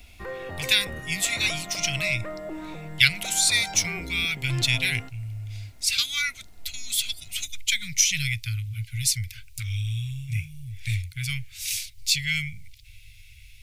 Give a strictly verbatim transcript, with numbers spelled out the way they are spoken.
일단 인수위가 이 주 전에 양도세 중과 면제를 사월부터 소급, 소급 적용 추진하겠다고 발표를 했습니다. 아, 네. 네. 그래서 지금